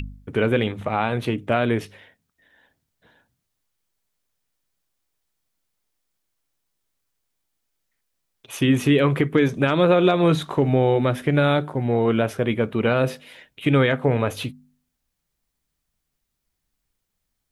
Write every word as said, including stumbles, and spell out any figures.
caricaturas de la infancia y tales. Sí, sí, aunque pues nada más hablamos como, más que nada, como las caricaturas que uno veía como más chico.